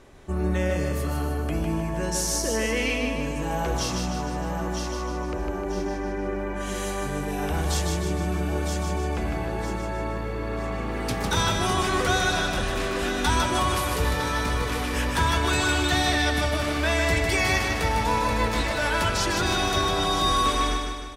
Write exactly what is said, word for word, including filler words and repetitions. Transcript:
Never be the same without you. Without you. I won't run, I won't fly, I will never make it without you.